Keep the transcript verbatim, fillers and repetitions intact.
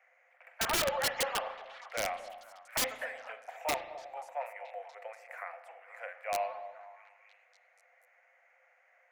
然后突然间好，对啊，就是你的矿如果矿有某个东西卡住，你可能就要。